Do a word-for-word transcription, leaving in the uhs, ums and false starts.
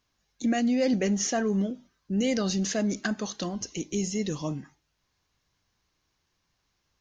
Immanuel ben Salomon naît dans une famille importante et aisée de Rome.